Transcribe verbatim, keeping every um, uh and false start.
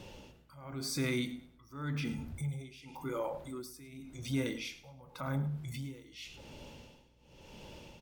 How to say virgin in Haitian Creole? You will say vierge. One more time, vierge.